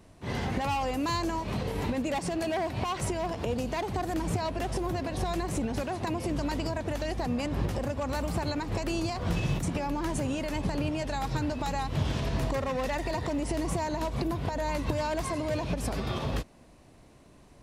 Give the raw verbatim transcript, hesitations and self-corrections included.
Lavado de manos, ventilación de los espacios, evitar estar demasiado próximos de personas. Si nosotros estamos sintomáticos respiratorios, también recordar usar la mascarilla. Así que vamos a seguir en esta línea trabajando para corroborar que las condiciones sean las óptimas para el cuidado de la salud de las personas.